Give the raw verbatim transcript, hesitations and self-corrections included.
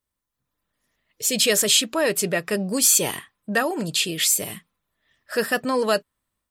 Сейчас ощипаю тебя, как гуся, да умничаешься. Хохотнул в от...